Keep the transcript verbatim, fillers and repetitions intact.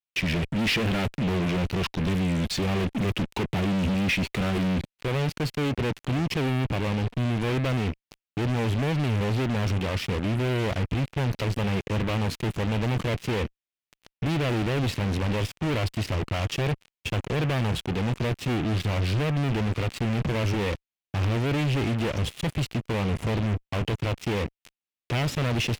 čiže Vyšehrad bohužiaľ trošku devijúci, ale je tu kopa iných menších krajín. Slovensko stojí pred kľúčovými parlamentnými voľbami. Jednou z možných hrozieb nášho ďalšieho vývoju je aj príklon v tzv. Orbánovskej forme demokracie. Bývalý veľvyslanec v Maďarsku Rastislav Káčer však Orbánovskú demokraciu už za žiadnu demokraciu nepovažuje a hovorí, že ide o sofistikovanú formu autokracie. Tá sa navyše